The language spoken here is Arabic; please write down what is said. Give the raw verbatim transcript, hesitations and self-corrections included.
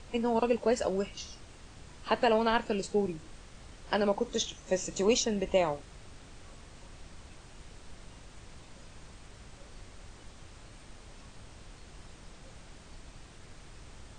ان هو راجل كويس او وحش، حتى لو انا عارفه الستوري انا ما كنتش في السيتويشن بتاعه.